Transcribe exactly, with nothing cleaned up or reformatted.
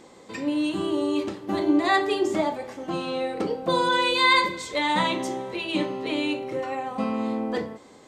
me, but nothing's ever clear. And boy, I've tried to be a big girl, but